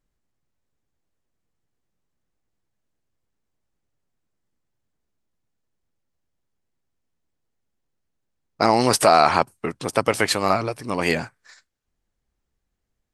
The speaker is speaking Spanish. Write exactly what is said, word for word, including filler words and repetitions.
Aún no está, ajá, no está perfeccionada la tecnología.